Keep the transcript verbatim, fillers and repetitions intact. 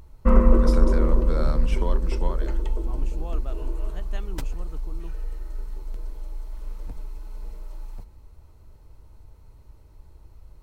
يا ساتر يا رب، ده مشوار مشوار يعني. ما مشوار بقى، تخيل تعمل المشوار ده كله.